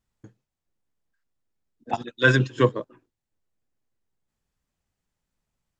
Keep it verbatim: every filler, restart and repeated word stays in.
لازم تشوفها.